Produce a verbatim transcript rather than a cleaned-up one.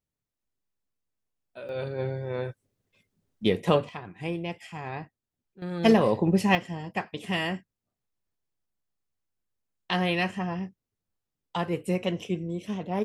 เออเดี๋ยวโทรถามให้นะคะอืฮัลโหลมคุณผู้ชายคะกลับไหมคะอะไรนะคะอ๋อเดี๋ยวเจอกันคืนนี้ค่ะได้